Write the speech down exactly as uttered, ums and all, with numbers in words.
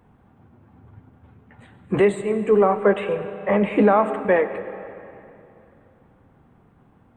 They seemed to laugh at him, and he laughed back.